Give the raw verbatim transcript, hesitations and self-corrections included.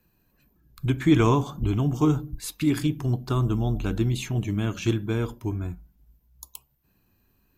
Depuis lors, de nombreux spiripontains demandent la démission du maire Gilbert Baumet.